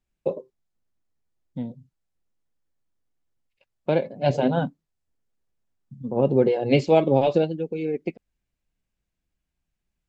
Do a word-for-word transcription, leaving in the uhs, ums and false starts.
तो, हम्म, पर ऐसा है ना, बहुत बढ़िया निस्वार्थ भाव से वैसे जो कोई व्यक्ति